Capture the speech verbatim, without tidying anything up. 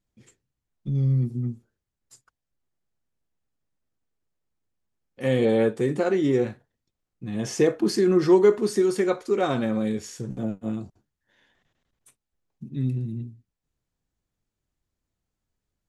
Uhum. É, tentaria, né? Se é possível, no jogo é possível você capturar, né? Mas, ah, uhum.